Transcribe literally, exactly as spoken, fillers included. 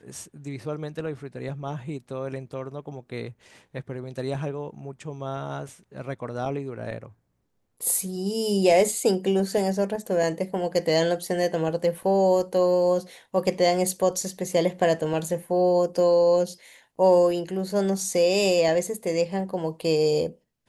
es- visualmente lo disfrutarías más y todo el entorno como que experimentarías algo mucho más recordable y duradero. Sí, y a veces incluso en esos restaurantes como que te dan la opción de tomarte fotos o que te dan spots especiales para tomarse fotos o incluso, no sé, a veces te dejan como que